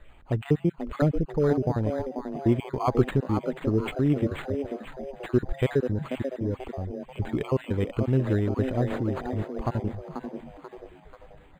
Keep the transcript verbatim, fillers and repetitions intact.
I give you a prefatory warning, leaving you opportunity to retrieve your strength, to repair the necessity of time, and to elevate the misery which I see is coming upon you.